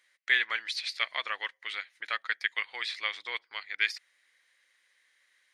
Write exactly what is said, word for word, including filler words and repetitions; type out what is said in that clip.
Peeli valmistas ta adrakorpuse, mida hakati kolhoosis lausa tootma ja teist